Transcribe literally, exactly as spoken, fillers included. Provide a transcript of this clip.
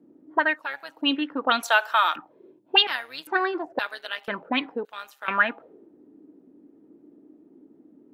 Heather Clark with Queen Bee Coupons dot com. Hey, I recently discovered that I can point coupons from my